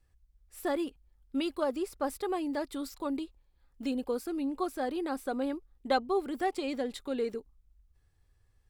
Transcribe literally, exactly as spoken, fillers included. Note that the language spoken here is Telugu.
సరే, మీకు అది స్పష్టమయిందా చూస్కోండి. దీని కోసం ఇంకోసారి నా సమయం, డబ్బు వృధా చేయదలచుకోలేదు.